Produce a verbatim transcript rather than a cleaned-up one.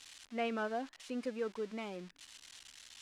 Nay, mother, think of your good name.